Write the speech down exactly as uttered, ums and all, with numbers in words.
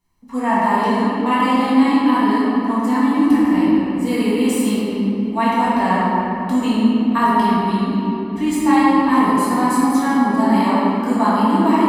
फोरा दायो बादायलायनाय आरो रंजानायनि थाखाय, जेरै रेसिं, वाइटवाटार, टूरिं आरो केम्पिं, फ्रीस्टाइल आरो सरासनस्रा रंजानायाव गोबाङैनो बाहायजायो।